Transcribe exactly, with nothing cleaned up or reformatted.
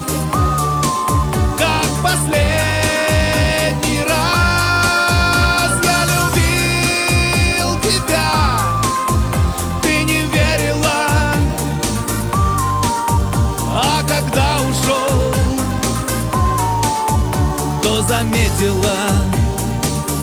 Как последний раз я любил тебя, ты не верила, а когда ушел, то заметила.